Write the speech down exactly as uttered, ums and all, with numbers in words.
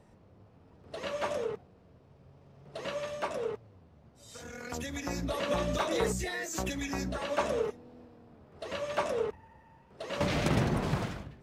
Yes, yes, give me the